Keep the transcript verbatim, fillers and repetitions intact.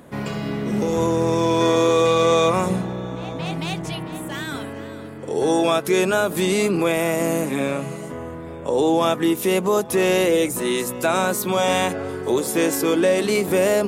Oh, Magic Sound. Oh, entrer dans la vie, moi. Oh, amplifier beauté, existence, moi. Oh, c'est soleil, l'hiver,